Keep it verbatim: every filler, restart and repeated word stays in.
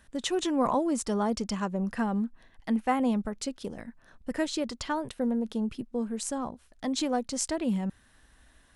The children were always delighted to have him come, and Fanny in particular, because she had a talent for mimicking people herself, and she liked to study him.